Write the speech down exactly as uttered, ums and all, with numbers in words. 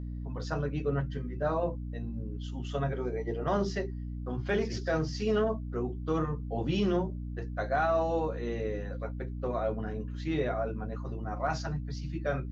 conversando aquí con nuestro invitado. En su zona creo que cayeron once. Don Félix sí. Cancino, productor ovino, destacado eh, respecto a alguna, inclusive al manejo de una raza en específica